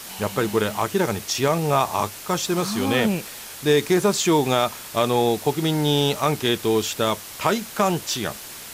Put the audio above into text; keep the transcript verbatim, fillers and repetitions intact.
やっぱりこれ明らかに治安が悪化してますよね、はい、で警察庁があの国民にアンケートをした体感治安、